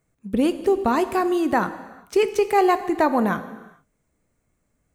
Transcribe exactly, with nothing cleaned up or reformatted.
Brake ᱫᱚ ᱵᱟᱭ ᱠᱟᱹᱢᱤᱭᱮᱫᱟ᱾ ᱪᱮᱫ ᱪᱮᱠᱟᱭ ᱞᱟᱹᱠᱛᱤ ᱛᱟᱵᱚᱱᱟ?